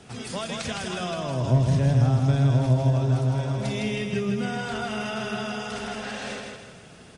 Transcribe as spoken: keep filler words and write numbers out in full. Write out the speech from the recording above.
باریکالله